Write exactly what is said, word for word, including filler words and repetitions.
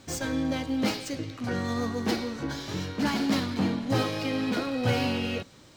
sun that makes it grow. Right now you're walking away.